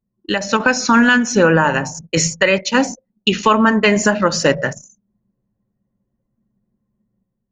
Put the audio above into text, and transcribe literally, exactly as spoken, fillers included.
Las hojas son lanceoladas, estrechas y forman densas rosetas.